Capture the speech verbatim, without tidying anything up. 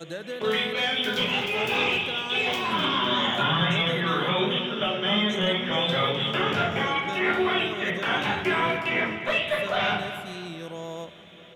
Remember your host, the Magic Ghost.